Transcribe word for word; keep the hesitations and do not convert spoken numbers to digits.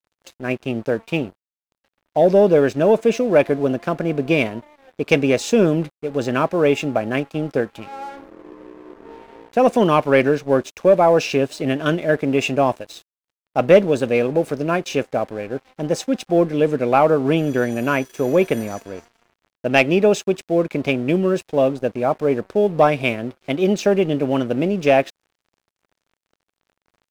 nineteen thirteen. Although there is no official record when the company began, it can be assumed it was in operation by nineteen thirteen. Telephone operators worked twelve-hour shifts in an un-air-conditioned office. A bed was available for the night shift operator, and the switchboard delivered a louder ring during the night to awaken the operator. The magneto switchboard contained numerous plugs that the operator pulled by hand and inserted into one of the many jacks.